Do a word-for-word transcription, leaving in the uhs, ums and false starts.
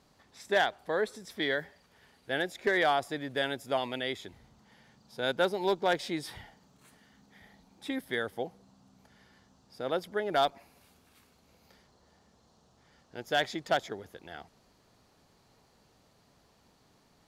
step. First it's fear, then it's curiosity, then it's domination. So it doesn't look like she's too fearful. So let's bring it up. Let's actually touch her with it now.